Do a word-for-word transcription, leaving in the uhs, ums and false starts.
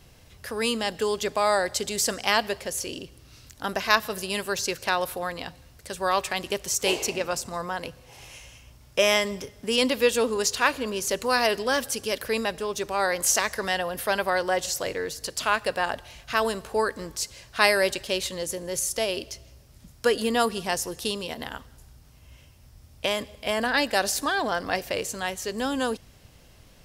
Kareem Abdul-Jabbar to do some advocacy on behalf of the University of California, because we're all trying to get the state to give us more money. And the individual who was talking to me said, boy, I would love to get Kareem Abdul-Jabbar in Sacramento in front of our legislators to talk about how important higher education is in this state, but you know he has leukemia now. And, and I got a smile on my face, and I said, no, no,